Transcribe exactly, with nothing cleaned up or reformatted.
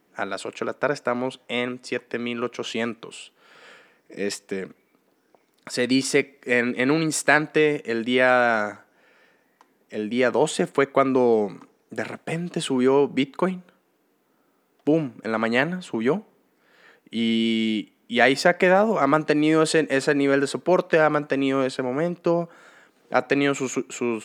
a las ocho de la tarde estamos en siete mil ochocientos. Este, se dice en, en un instante el día, el día doce fue cuando de repente subió Bitcoin. Boom, en la mañana subió. Y, y ahí se ha quedado. Ha mantenido ese, ese nivel de soporte, ha mantenido ese momento. Ha tenido sus, sus,